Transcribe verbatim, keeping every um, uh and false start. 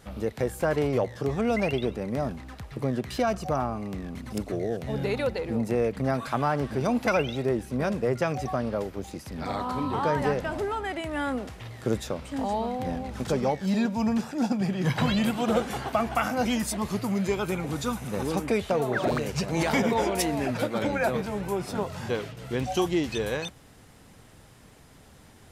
이제 뱃살이 옆으로 흘러내리게 되면 이건 이제 피하 지방이고 어, 내려 내려. 이제 그냥 가만히 그 형태가 유지돼 있으면 내장 지방이라고 볼 수 있습니다. 아, 그러니까 아, 이제 약간 흘러내리면 그렇죠. 네. 그러니까 옆 일부는 흘러내리고 일부는 빵빵하게 있으면 그것도 문제가 되는 거죠? 네, 섞여 있다고 보시면 되죠. 한꺼번에 있는 지방이죠. 한꺼번에 안 좋은 거죠. 네, 왼쪽이 이제